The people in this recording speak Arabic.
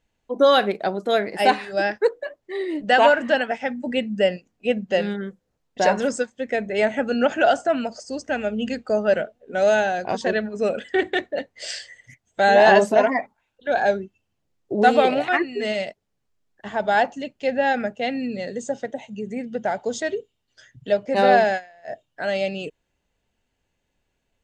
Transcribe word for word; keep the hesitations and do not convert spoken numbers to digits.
ابو طارق، ابو طارق صح. ايوه، ده برضه صح. انا بحبه جدا جدا. امم. مش قادرة صح. اوصف لك قد ايه يعني بحب نروح له اصلا مخصوص لما بنيجي القاهرة، اللي هو كشري ابو طارق. لا فلا هو الصراحة صراحة. حلو قوي. طب عموما وعارف. هبعتلك كده مكان لسه فاتح جديد بتاع كشري، لو كده اه. انا يعني